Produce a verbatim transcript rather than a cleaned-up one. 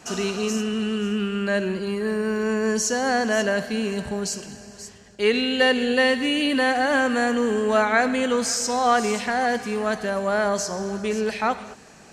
إن الإنسان لفي خسر إلا الذين آمنوا وعملوا الصالحات وتواصوا بالحق